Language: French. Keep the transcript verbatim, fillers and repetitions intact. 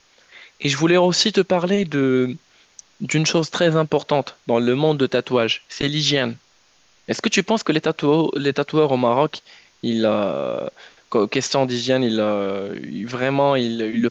Et je voulais aussi te parler de d'une chose très importante dans le monde de tatouage, c'est l'hygiène. Est-ce que tu penses que les tatoueurs, les tatoueurs au Maroc, ils, euh, qu- question d'hygiène, ils, euh, ils- vraiment, ils, ils le